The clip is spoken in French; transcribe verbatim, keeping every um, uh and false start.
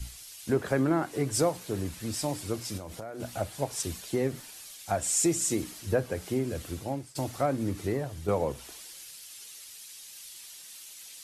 Le Kremlin exhorte les puissances occidentales à forcer Kiev à cesser d'attaquer la plus grande centrale nucléaire d'Europe.